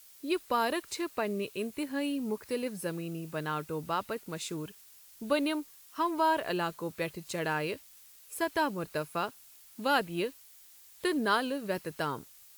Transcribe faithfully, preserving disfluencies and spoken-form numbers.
یہِ پارک چھےٚ پننہِ انتہٲئی مختلف زمینی بناوٹو باپتھ مشہوٗر بۄنِم ہموار علاقو پٮ۪ٹھٕ چڑایہِ، سطح مرتفع، وادیہِ تہٕ نالہٕ ویتہٕ تام۔